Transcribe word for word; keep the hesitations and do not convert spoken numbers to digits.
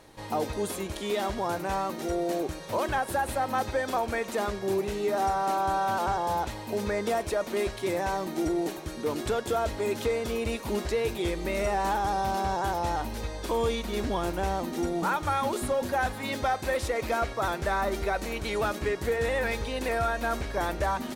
au kusikia mwanangu. Ona sasa mapema umetangulia, umeniacha peke yangu, ndo mtoto wa pekee nilikutegemea. Oidi mwanangu, mama uso kavimba, presha ikapanda, ikabidi wampepele wengine wanamkanda.